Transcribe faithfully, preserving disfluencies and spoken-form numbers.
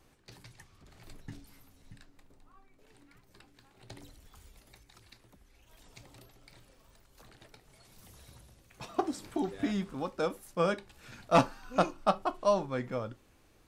Oh, those poor yeah. people, what the fuck? Oh my god.